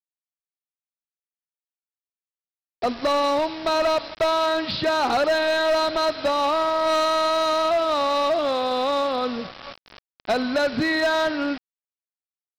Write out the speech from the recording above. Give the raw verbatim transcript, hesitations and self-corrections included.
اللهم رب شهر رمضان الذي